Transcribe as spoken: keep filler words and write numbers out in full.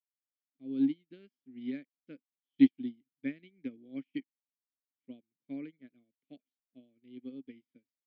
Our leaders reacted swiftly, banning the warship from calling at our ports or naval bases.